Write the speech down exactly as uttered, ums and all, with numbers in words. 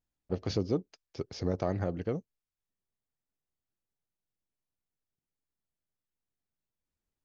عارف قصة زد؟ ت- سمعت عنها قبل كده؟